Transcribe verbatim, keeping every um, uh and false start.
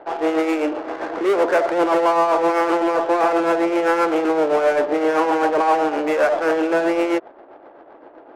ليكفر الله عنهم أسوأ الذي عملوا ويجزيهم أجرهم بأحسن الذي